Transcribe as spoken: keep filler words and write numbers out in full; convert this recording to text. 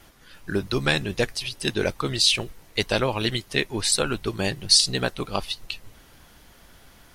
Le domaine d'activité de la commission est alors limité au seul domaine cinématographique.